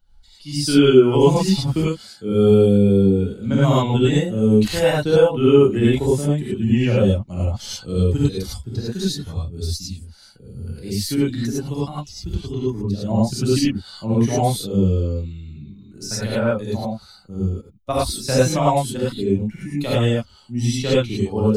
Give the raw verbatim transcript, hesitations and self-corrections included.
qui se revendique un peu, euh, même à un moment donné, euh, créateur de l'électrofunk du Nigeria. Voilà. Euh, peut-être, peut-être que c'est toi, Steve. Euh, est-ce qu'il est encore un petit peu trop tôt pour le dire? Non, c'est possible. En l'occurrence, euh, sa carrière étant, euh, c'est assez marrant de se dire qu'il y a donc toute une carrière musicale qui est relativement